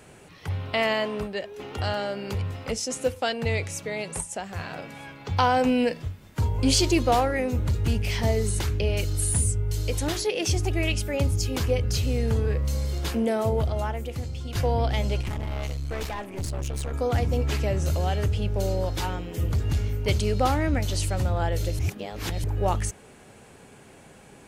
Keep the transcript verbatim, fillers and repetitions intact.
And um, it's just a fun new experience to have. Um, you should do ballroom because it's it's honestly it's just a great experience to get to know a lot of different people and to kind of break out of your social circle, I think, because a lot of the people um, that do ballroom are just from a lot of different yeah, walks.